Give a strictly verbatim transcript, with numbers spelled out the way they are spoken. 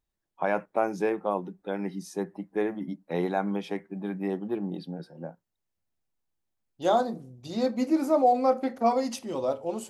hayattan zevk aldıklarını hissettikleri bir eğlenme şeklidir diyebilir miyiz mesela? Yani diyebiliriz ama onlar pek kahve içmiyorlar. Onu